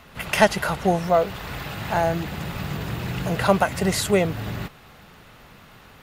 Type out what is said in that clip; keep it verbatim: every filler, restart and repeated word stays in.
catch a couple of roe um, and come back to this swim.